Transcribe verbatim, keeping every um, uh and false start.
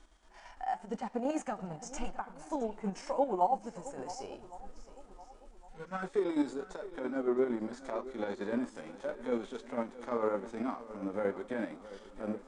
uh, for the Japanese government to take back full control of the facility. But my feeling is that TEPCO never really miscalculated anything. TEPCO was just trying to cover everything up from the very beginning. And